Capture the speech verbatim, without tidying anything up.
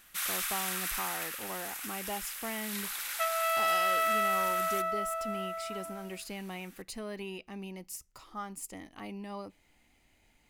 are falling apart, or my best friend, uh, you know, did this to me. She doesn't understand my infertility. I mean, it's constant. I know